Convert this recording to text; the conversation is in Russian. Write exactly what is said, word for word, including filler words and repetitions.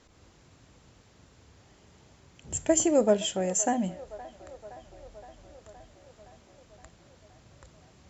спасибо большое сами